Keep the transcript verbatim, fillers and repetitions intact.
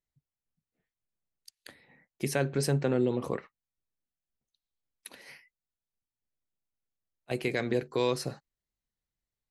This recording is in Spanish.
Quizá el presente no es lo mejor. Hay que cambiar cosas.